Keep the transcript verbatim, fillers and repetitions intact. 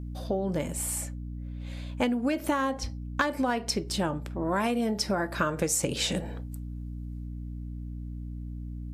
wholeness. And with that, I'd like to jump right into our conversation.